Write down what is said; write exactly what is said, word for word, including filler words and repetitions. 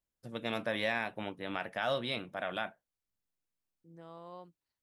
Eso fue que no te había como que marcado bien para hablar. No.